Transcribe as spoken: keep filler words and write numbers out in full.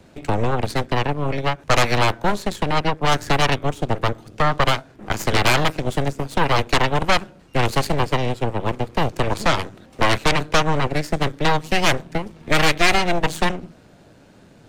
Logros de la República para que la concesionaria pueda acceder a recursos del Banco Estado para acelerar la ejecución de estas obras. Hay que recordar, yo no sé si no sé si lo recuerda usted, ustedes lo saben, la región está en una crisis de empleo gigante y requiere de inversión